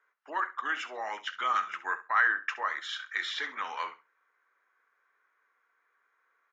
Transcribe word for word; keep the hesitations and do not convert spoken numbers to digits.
Fort Griswold's guns were fired twice, a signal of